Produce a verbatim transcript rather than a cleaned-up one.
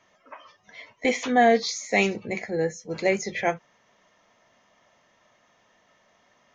This merged Saint Nicholas would later travel